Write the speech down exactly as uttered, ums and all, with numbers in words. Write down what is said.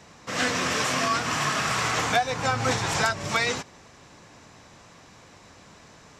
This one, Pelican Bridge is that way.